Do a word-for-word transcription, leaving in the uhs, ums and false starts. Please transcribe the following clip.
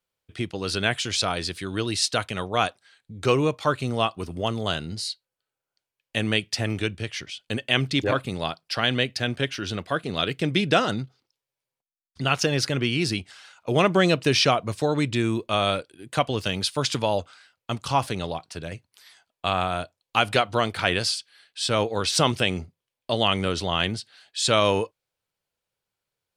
people as an exercise, if you're really stuck in a rut, go to a parking lot with one lens and make ten good pictures. An empty yep. parking lot. Try and make ten pictures in a parking lot. It can be done. Not saying it's going to be easy. I want to bring up this shot before we do uh, a couple of things. First of all, I'm coughing a lot today. Uh, I've got bronchitis, so or something along those lines. So